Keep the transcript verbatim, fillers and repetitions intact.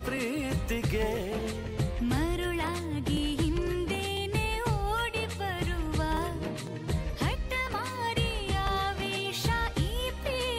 ಪ್ರೀತಿಗೆ ಮರುಳಾಗಿ ಹಿಂದೇನೆ ಓಡಿ ಬರುವ ಹಠ ಮಾಡಿ ಆವೇಶ ಈ